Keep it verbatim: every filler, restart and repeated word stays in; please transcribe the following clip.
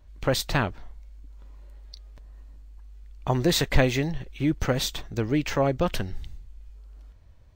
press tab. On this occasion you pressed the retry button.